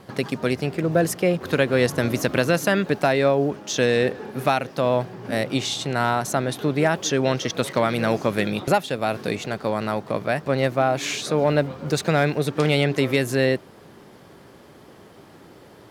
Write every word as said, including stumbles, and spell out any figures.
Etyki Politechniki Lubelskiej, którego jestem wiceprezesem. Pytają, czy warto iść na same studia, czy łączyć to z kołami naukowymi. Zawsze warto iść na koła naukowe, ponieważ są one doskonałym uzupełnieniem tej wiedzy